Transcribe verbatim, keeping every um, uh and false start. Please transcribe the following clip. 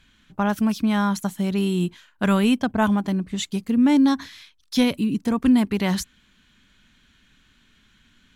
Παράδειγμα, έχει μια σταθερή ροή, τα πράγματα είναι πιο συγκεκριμένα και οι τρόποι να επηρεαστούν